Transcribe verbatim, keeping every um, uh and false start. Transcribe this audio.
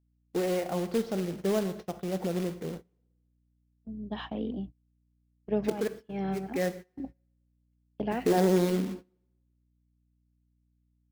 أو توصل للدول واتفاقيات ما بين الدول. ده حقيقي. برافو شكرا عليك يا بجد. العفو. احنا